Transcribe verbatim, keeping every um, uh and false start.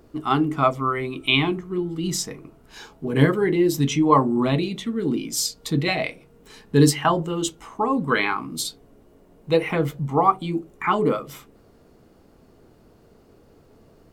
uncovering, and releasing whatever it is that you are ready to release today that has held those programs that have brought you out of